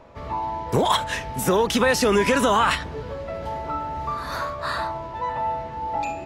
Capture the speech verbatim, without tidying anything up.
お、雑木林を抜けるぞ。